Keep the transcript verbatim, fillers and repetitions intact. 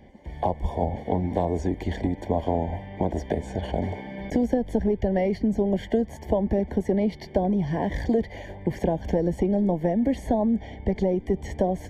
abkommen und das wirklich Leute machen, die das besser können. Zusätzlich wird er meistens unterstützt vom Perkussionist Dani Hechler. Auf der aktuellen Single «November Sun» begleitet das